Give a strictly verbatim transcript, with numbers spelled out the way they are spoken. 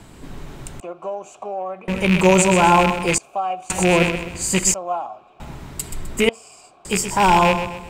Their goal scored in goals allowed is five scored, six allowed. This is how